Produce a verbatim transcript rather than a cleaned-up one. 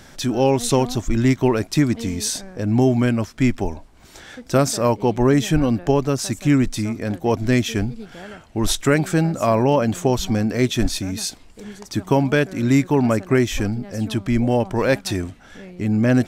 to all sorts of illegal activities and movement of people. Thus, our cooperation on border security and coordination will strengthen our law enforcement agencies to combat illegal migration and to be more proactive in managing